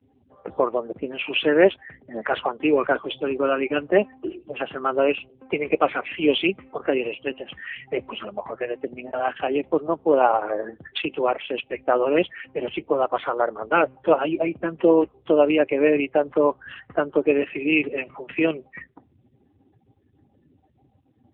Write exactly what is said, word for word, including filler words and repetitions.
por donde tienen sus sedes, en el casco antiguo, el casco histórico de Alicante, esas hermandades tienen que pasar sí o sí por calles estrechas. Eh, pues a lo mejor que determinadas calles pues no pueda situarse espectadores, pero sí pueda pasar la hermandad. Hay, hay tanto todavía que ver y tanto, tanto que decidir en función